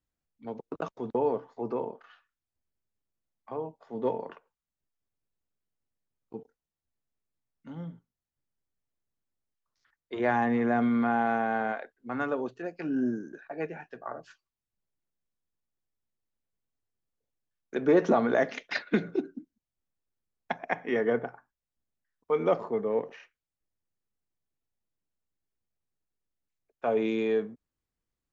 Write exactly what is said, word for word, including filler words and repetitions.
ما بقول لك خضار خضار. اه خضار. مم. يعني لما ما انا لو قلت لك الحاجه دي هتبقى عارفها. بيطلع من الاكل. يا جدع. بقول لك خضار. طيب.